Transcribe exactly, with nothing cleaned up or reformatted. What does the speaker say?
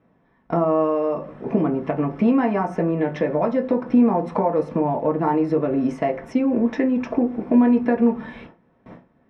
humanitarnog tima. Ja sam inače vođa tog tima, od skoro smo organizovali i sekciju učeničku humanitarnu